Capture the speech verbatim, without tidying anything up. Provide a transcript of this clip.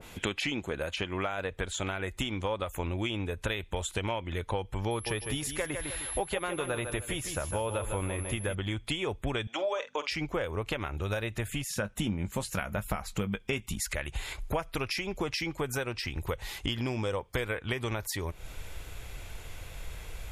cinque da cellulare personale TIM, Vodafone, Wind, tre poste mobile, Coop, Voce, Tiscali, o chiamando da rete fissa Vodafone e T W T, oppure due o cinque euro chiamando da rete fissa TIM, Infostrada, Fastweb e Tiscali. quattro cinque cinque zero cinque il numero per le donazioni.